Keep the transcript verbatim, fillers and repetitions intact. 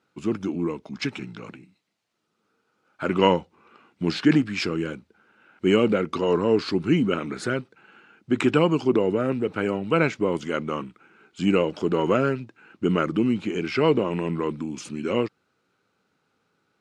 بزرگ او را کوچک انگاری. هرگاه مشکلی پیش آید و یا در کارها شبهه‌ای به هم رسد، به کتاب خداوند و پیامبرش بازگردان، زیرا خداوند به مردمی که ارشاد آنان را دوست می داشت